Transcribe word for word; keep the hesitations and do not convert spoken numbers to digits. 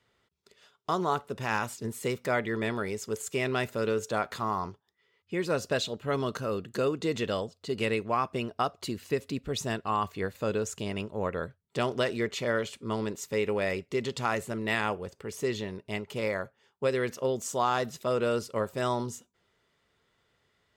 Unlock the past and safeguard your memories with scan my photos dot com. Here's our special promo code GODIGITAL to get a whopping up to fifty percent off your photo scanning order. Don't let your cherished moments fade away. Digitize them now with precision and care, whether it's old slides, photos, or films.